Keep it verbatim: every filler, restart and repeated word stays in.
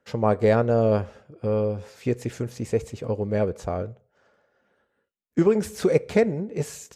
schon mal gerne äh, vierzig, fünfzig, sechzig Euro mehr bezahlen. Übrigens zu erkennen ist